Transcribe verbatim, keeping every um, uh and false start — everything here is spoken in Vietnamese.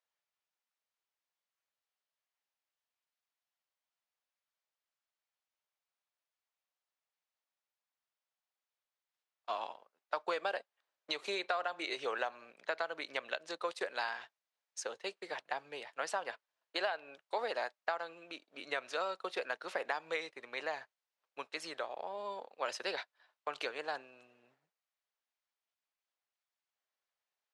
Ờ, tao quên mất đấy. Nhiều khi tao đang bị hiểu lầm, tao tao đang bị nhầm lẫn giữa câu chuyện là sở thích với cả đam mê à? Nói sao nhỉ? Ý là có vẻ là tao đang bị bị nhầm giữa câu chuyện là cứ phải đam mê thì mới là một cái gì đó gọi là sở thích à? Còn kiểu như là